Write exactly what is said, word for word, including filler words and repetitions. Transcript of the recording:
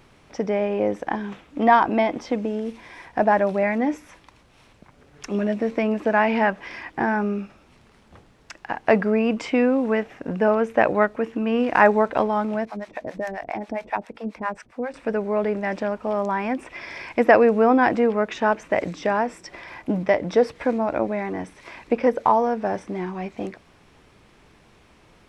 today is uh, not meant to be about awareness. One of the things that I have um, agreed to with those that work with me, I work along with on the, the Anti-Trafficking Task Force for the World Evangelical Alliance, is that we will not do workshops that just that just promote awareness, because all of us now, I think,